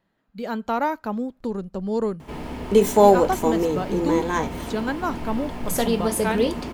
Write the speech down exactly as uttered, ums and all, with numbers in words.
Di antara kamu turun-temurun. Be forward for me in my life. Janganlah kamu persembahkan